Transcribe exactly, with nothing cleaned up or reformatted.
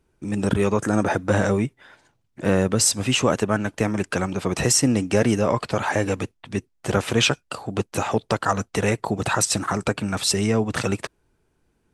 من الرياضات اللي انا بحبها قوي. آه، بس مفيش وقت بقى انك تعمل الكلام ده، فبتحس ان الجري ده اكتر حاجة بت بترفرشك وبتحطك على التراك وبتحسن حالتك النفسية وبتخليك